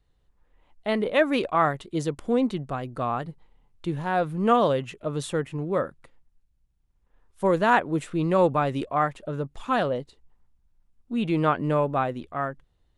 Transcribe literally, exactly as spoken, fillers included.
And every art is appointed by God to have knowledge of a certain work. For that which we know by the art of the pilot, we do not know by the art